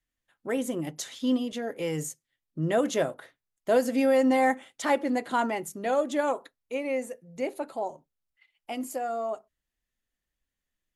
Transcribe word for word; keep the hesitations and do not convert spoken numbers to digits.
Raising a teenager is no joke. Those of you in there, type in the comments, no joke. It is difficult. And so